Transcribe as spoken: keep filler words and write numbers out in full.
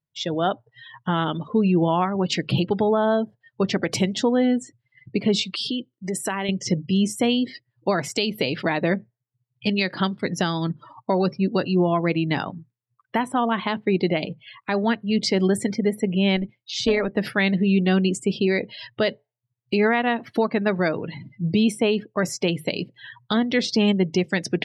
show up, um, who you are, what you're capable of, what your potential is, because you keep deciding to be safe or stay safe rather in your comfort zone or with you, what you already know. That's all I have for you today. I want you to listen to this again, share it with a friend who you know needs to hear it, but you're at a fork in the road. Be safe or stay safe. Understand the difference between